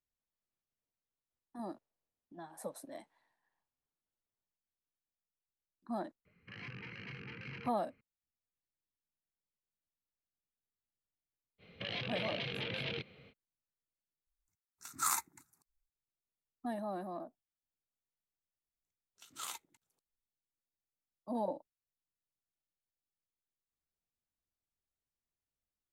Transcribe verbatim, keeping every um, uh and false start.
うん。な、そうですね。はい。はい。はいはい。はいはいはい。おう。